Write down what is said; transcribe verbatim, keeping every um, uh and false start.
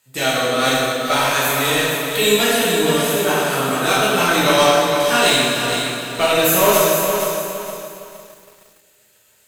درآمد و هزینه قیمت مناسب حمل و نقل محصولات تعیین کنید. بر اساس